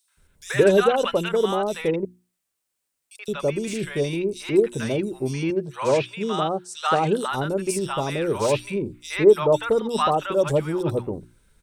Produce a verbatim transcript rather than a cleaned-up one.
બે હજાર પંદરમાં તેણી તબીબી શ્રેણી એક નઈ ઉમ્મીદ રોશનીમાં સાહિલ આનંદની સામે રોશની એક ડોક્ટરનું પાત્ર ભજવ્યું હતું.